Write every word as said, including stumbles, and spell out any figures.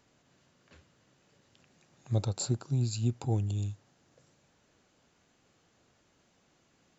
мотоциклы из японии